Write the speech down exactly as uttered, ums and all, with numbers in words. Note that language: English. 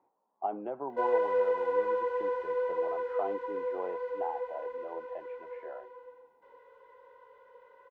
I'm never more aware of a wounded acoustic than when I'm trying to enjoy a snack I have no intention of sharing.